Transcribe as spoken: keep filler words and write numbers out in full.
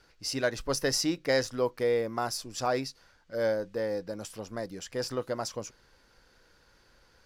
Y si la respuesta es sí, ¿qué es lo que más usáis eh, de, de nuestros medios? ¿Qué es lo que más consumís?